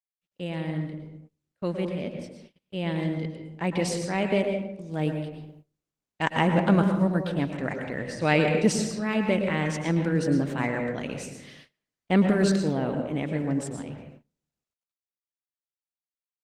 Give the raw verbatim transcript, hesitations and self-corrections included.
and COVID hit, and I describe it like, I'm a former camp director, so I describe it as embers in the fireplace. Embers glow in everyone's life.